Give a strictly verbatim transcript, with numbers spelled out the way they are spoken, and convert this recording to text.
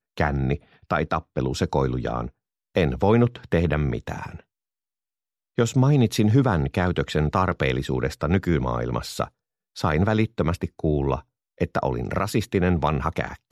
känni tai tappelusekoilujaan, en voinut tehdä mitään. Jos mainitsin hyvän käytöksen tarpeellisuudesta nykymaailmassa, sain välittömästi kuulla, että olin rasistinen vanha kääkki.